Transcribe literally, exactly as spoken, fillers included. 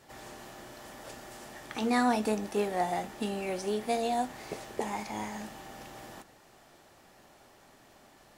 I know I didn't do a New Year's Eve video, but uh,